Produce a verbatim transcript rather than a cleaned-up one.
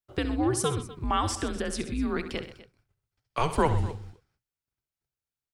Ben, what were some milestones as you, you were a kid? I'm from